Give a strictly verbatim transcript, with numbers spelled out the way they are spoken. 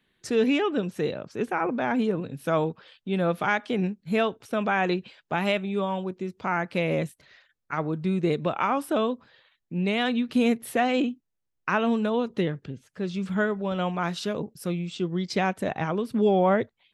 to heal themselves. It's all about healing. So, you know, if I can help somebody by having you on with this podcast, I would do that. But also now you can't say, I don't know a therapist, because you've heard one on my show. So you should reach out to Alice Ward